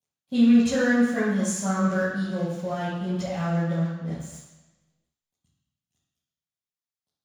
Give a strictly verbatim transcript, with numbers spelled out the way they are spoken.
He returned from his somber eagle flight into outer darkness.